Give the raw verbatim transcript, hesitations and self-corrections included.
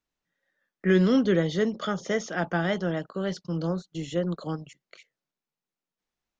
Le nom de la jeune princesse apparaît dans la correspondance du jeune grand-duc.